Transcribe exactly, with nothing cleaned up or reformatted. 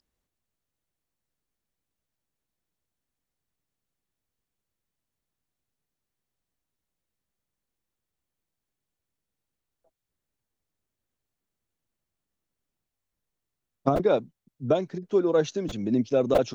Kanka ben kripto ile uğraştığım için benimkiler daha çok